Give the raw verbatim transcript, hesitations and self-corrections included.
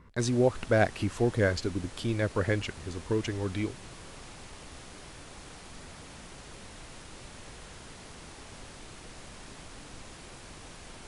As he walked back, he forecasted with a keen apprehension his approaching ordeal.